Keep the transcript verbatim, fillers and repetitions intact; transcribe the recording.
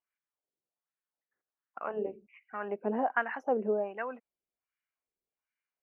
هاقول لِك، هاقول لِك على ه على حسب الهواية لو ال